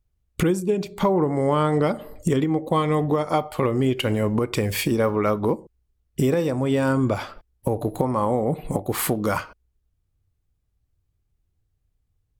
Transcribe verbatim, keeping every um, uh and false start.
President Paulo Muwanga yali mukwano gwa Apollo Milton Obote Nfiirabulago era yamuyamba okukomawo okufuga.